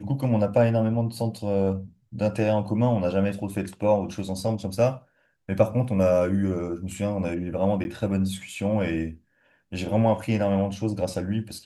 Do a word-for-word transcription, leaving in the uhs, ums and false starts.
Du coup, comme on n'a pas énormément de centres euh, d'intérêt en commun, on n'a jamais trop fait de sport ou de choses ensemble comme ça. Mais par contre, on a eu, euh, je me souviens, on a eu vraiment des très bonnes discussions et j'ai vraiment appris énormément de choses grâce à lui parce